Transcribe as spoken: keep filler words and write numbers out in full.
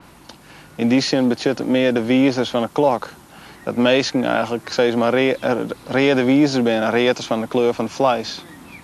In die zin betreft het meer de wijzers van de klok. Dat mensen eigenlijk steeds maar reëerde wijzers zijn, reëerders van de kleur van het vlees.